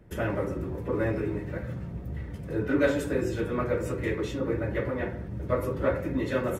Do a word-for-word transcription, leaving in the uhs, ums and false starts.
Trwają bardzo długo w porównaniu do innych krajów. Druga rzecz to jest, że wymaga wysokiej jakości, no bo jednak Japonia bardzo proaktywnie działa na